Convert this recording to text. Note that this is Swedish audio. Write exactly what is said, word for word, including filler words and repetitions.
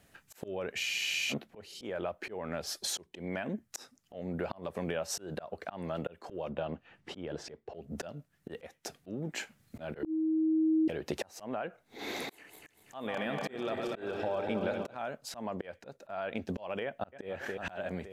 får köpt på hela Pureness sortiment om du handlar från deras sida och använder koden P L C-podden i ett ord när du är ute i kassan där. Anledningen till att vi har inlett det här samarbetet är inte bara det att det, det här är mitt